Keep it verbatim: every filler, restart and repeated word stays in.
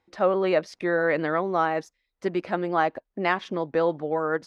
totally obscure in their own lives to becoming like national billboards